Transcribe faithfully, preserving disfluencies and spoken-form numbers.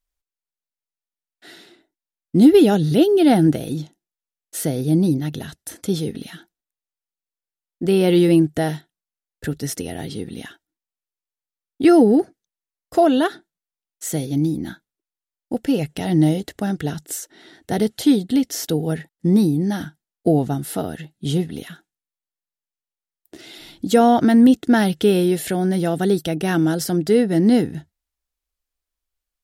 Nu är jag längre än dig, säger Nina glatt till Julia. Det är du ju inte, protesterar Julia. Jo, kolla, säger Nina och pekar nöjt på en plats där det tydligt står Nina ovanför Julia. Ja, men mitt märke är ju från när jag var lika gammal som du är nu.